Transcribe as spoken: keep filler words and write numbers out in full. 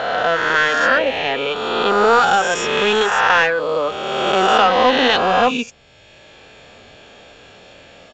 of my family and more of a spring-inspired look. And so I'm hoping that will help you